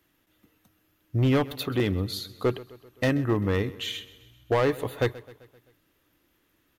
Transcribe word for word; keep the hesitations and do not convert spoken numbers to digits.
Neoptolemus got Andromache, wife of Hector.